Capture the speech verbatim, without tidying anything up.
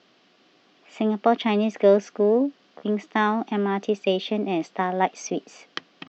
Singapore Chinese Girls' School, Queenstown M R T Station and Starlight Suites